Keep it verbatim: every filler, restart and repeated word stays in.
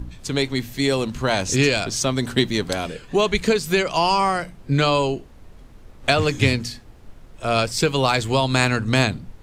to make me feel impressed. Yeah. There's something creepy about it. Well, because there are no elegant, uh, civilized, well-mannered men.